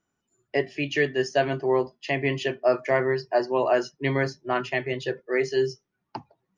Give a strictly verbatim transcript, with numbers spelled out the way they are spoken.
It featured the seventh World Championship of Drivers, as well as numerous non-championship races.